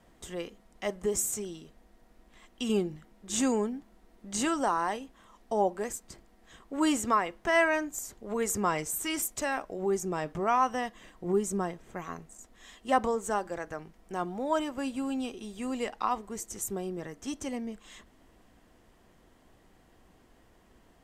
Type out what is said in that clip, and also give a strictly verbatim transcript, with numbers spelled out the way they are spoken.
at the sea. In June, July, August, with my parents, with my sister, with my brother, with my friends. Я был за городом на море в июне, июле, августе с моими родителями,